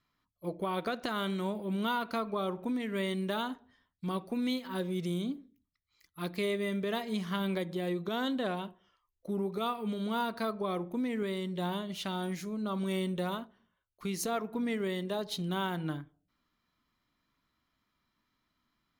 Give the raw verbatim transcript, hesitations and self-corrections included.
okwakataano omwaka gwa rukumi rwenda makumi abiri akebembera ihanga rya Uganda kuruga omu mwaka gwa rukumi rwenda nshanju na mwenda kuhisa rukumi rwenda kinaana.